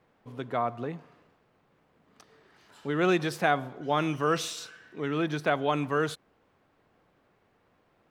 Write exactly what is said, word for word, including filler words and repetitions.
of the godly. We really just have one verse. We really just have one verse.